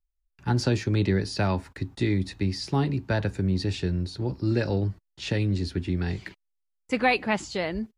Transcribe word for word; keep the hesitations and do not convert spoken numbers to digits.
and social media itself could do to be slightly better for musicians, what little changes would you make? It's a great question.